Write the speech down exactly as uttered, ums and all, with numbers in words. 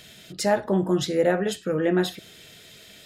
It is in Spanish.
luchar con considerables problemas financieros.